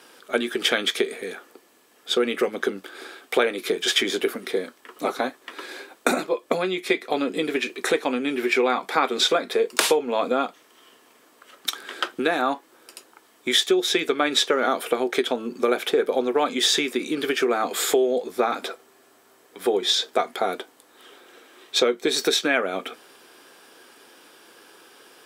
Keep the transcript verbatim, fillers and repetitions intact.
and you can change kit here. So any drummer can play any kit, just choose a different kit. Okay. But when you kick on an individual, click on an individual out pad and select it, boom, like that. Now you still see the main stereo out for the whole kit on the left here, but on the right you see the individual out for that voice, that pad. So this is the snare out.